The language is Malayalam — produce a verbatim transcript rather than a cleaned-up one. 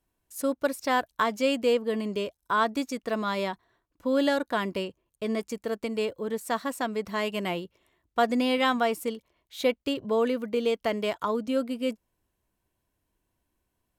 സൂപ്പർ സ്റ്റാർ അജയ് ദേവ്ഗണിന്റെ ആദ്യ ചിത്രമായ ഫൂൽ ഔർ കാൺടേ എന്ന ചിത്രത്തിന്റെ ഒരു സഹസംവിധായകനായി പതിനേഴാം വയസ്സിൽ ഷെട്ടി ബോളിവുഡിലെ തന്റെ ഔദ്യോഗിക